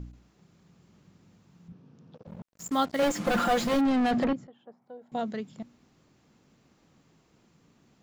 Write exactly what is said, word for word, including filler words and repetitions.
Смотреть прохождение на тридцать шестой фабрике.